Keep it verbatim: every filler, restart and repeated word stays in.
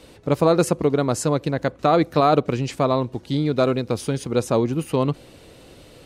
Para falar dessa programação aqui na capital e, claro, para a gente falar um pouquinho, dar orientações sobre a saúde do sono,